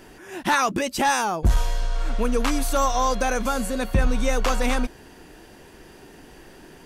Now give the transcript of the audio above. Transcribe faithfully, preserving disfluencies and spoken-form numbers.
How, bitch, how? When your weave so old that it runs in the family, yeah, it wasn't him.